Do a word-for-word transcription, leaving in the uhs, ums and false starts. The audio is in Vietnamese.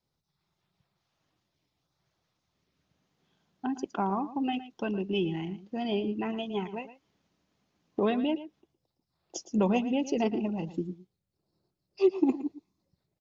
Ơ chị có, hôm nay tuần được nghỉ này, thế này đang nghe nhạc đấy. Đố em biết, đố em biết chị đang nghe bài gì?